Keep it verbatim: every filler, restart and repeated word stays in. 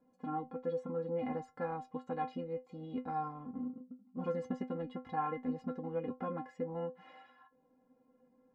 stranou, protože samozřejmě R S K, spousta dalších věcí a hrozně jsme si to Menčo přáli, takže jsme tomu dali úplně maximum.